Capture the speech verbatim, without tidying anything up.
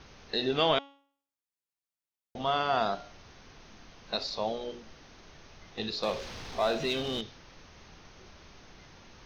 Ele não é uma... É só um... Eles só fazem um...